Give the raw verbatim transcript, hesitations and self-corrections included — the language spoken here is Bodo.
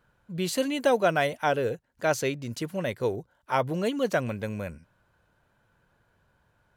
बिसोरनि दावगानाय आरो गासै दिन्थिफुंनायखौ आबुङै मोजां मोनदोंमोन।